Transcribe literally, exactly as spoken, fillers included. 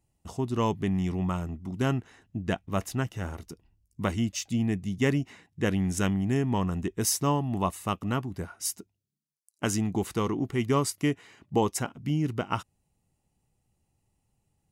خود را به نیرومند بودن دعوت نکرد و هیچ دین دیگری در این زمینه مانند اسلام موفق نبوده است. از این گفتار او پیداست که با تعبیر به اخ...